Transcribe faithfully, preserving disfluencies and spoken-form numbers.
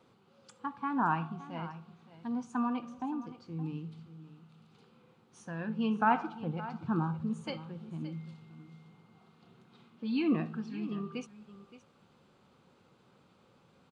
How can I, he said, unless someone explains it to me? So he invited Philip to come up and sit with him. The eunuch was reading this